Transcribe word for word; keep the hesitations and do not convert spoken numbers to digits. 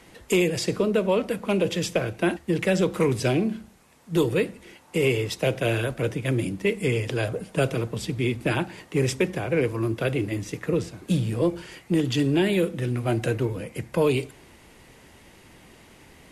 E la seconda volta quando c'è stata nel caso Cruzan, dove è stata praticamente è la, data la possibilità di rispettare le volontà di Nancy Cruzan. Io nel gennaio del novantadue e poi